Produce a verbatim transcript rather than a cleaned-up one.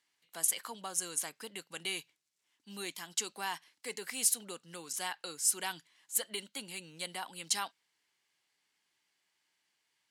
và sẽ không bao giờ giải quyết được vấn đề. mười tháng trôi qua kể từ khi xung đột nổ ra ở Sudan, dẫn đến tình hình nhân đạo nghiêm trọng.